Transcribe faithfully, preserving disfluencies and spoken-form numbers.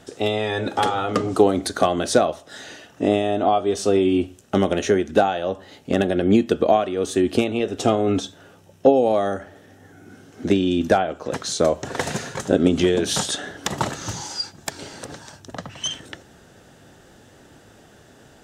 and I'm going to call myself. And obviously I'm not going to show you the dial, and I'm going to mute the audio so you can't hear the tones or the dial clicks. So let me just